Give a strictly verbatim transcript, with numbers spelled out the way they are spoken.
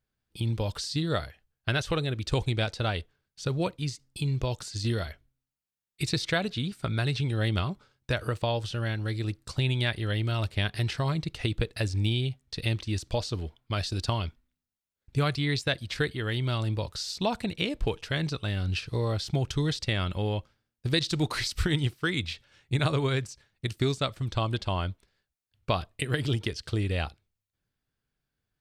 Inbox Zero. And that's what I'm going to be talking about today. So what is Inbox Zero? It's a strategy for managing your email that revolves around regularly cleaning out your email account and trying to keep it as near to empty as possible most of the time. The idea is that you treat your email inbox like an airport transit lounge or a small tourist town or the vegetable crisper in your fridge. In other words, it fills up from time to time, but it regularly gets cleared out.